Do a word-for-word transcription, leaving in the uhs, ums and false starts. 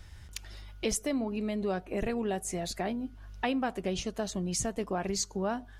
Heste mugimenduak erregulatzeaz gain, hainbat gaixotasun izateko arriskua